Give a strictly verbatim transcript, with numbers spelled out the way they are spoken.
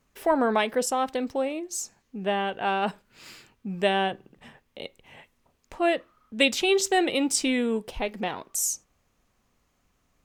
former Microsoft employees that uh, that put, they changed them into keg mounts.